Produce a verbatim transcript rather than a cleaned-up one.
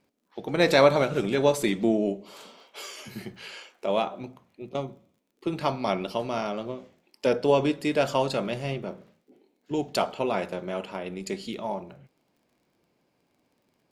ผมก็ไม่แน่ใจว่าทำไมเขาถึงเรียกว่าสีบูแต่ว่ามันมันก็เพิ่งทำหมันเขามาแล้วก็แต่ตัวบริติชอะเขาจะไม่ให้แบบรูปจับเท่าไหร่แต่แมวไทยนี่จะขี้อ้อน